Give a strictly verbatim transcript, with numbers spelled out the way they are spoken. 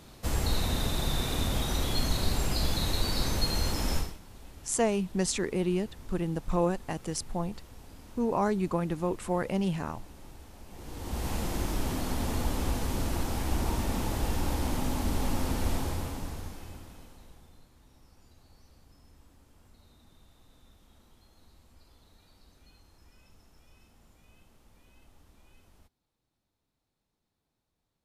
Say, Mister Idiot, put in the poet at this point, who are you going to vote for anyhow?